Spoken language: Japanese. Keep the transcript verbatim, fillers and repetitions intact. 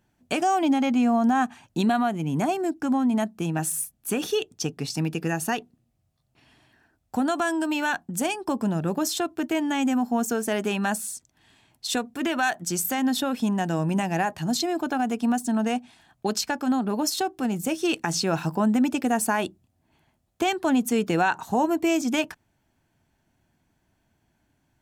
笑顔になれるような今までにないムック本になっています。ぜひチェックしてみてください。この番組は全国のロゴスショップ店内でも放送されています。ショップでは実際の商品などを見ながら楽しむことができますので、お近くのロゴスショップにぜひ足を運んでみてください。店舗についてはホームページで